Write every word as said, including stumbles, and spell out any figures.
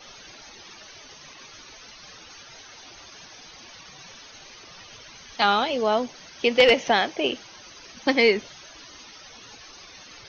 Ay, wow, qué interesante. Pues,